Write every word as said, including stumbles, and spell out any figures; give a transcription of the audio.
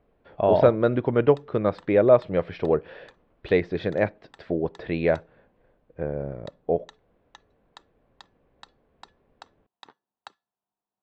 Ja. Och sen, men du kommer dock kunna spela, som jag förstår, PlayStation ett, två, tre eh, och